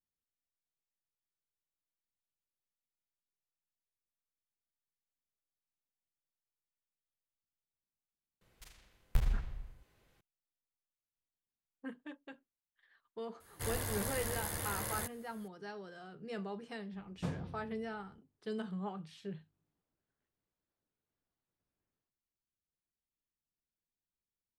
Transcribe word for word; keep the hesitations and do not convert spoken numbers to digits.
我我只会这样把花生酱抹在我的面包片上吃，花生酱真的很好吃。